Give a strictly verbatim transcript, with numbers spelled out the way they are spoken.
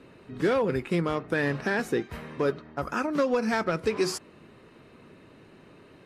go, and it came out fantastic. But I don't know what happened. I think it's